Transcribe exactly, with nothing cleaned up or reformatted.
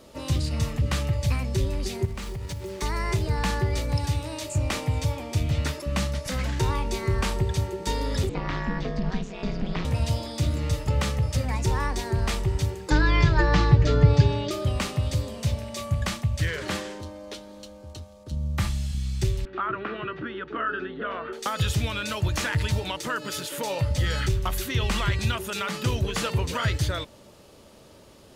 I just want to know exactly what my purpose is for. Yeah, I feel like nothing I do is ever right.